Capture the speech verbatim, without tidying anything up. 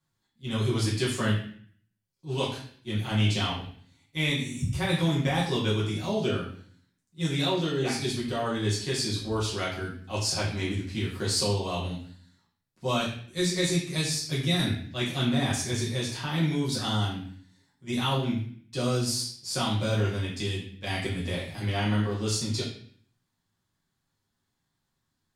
you know, it was a different look in on each album. And kind of going back a little bit with The Elder, you know, The Elder is, yeah. is regarded as Kiss's worst record outside maybe the Peter Criss solo album. But as as it, as again, like Unmasked, as it, as time moves on, the album does sound better than it did back in the day. I mean, I remember listening to